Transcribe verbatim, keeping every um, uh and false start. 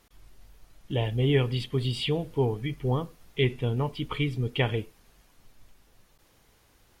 La meilleure disposition pour huit points est un antiprisme carré.